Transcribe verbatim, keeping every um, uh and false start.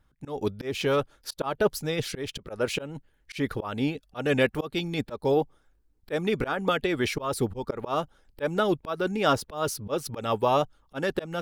નો ઉદ્દેશ્ય સ્ટાર્ટઅપ્સને શ્રેષ્ઠ પ્રદર્શન, શીખવાની અને નેટવર્કિંગની તકો, તેમની બ્રાન્ડ માટે વિશ્વાસ ઊભો કરવા, તેમના ઉત્પાદનની આસપાસ બઝ બનાવવા અને તેમના